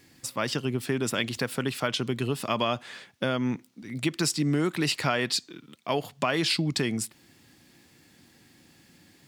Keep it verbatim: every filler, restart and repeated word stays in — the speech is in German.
Das weichere Gefilde ist eigentlich der völlig falsche Begriff, aber ähm, gibt es die Möglichkeit, auch bei Shootings